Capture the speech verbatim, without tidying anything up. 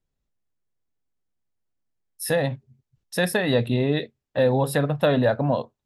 Sí, sí, sí, y aquí eh, hubo cierta estabilidad como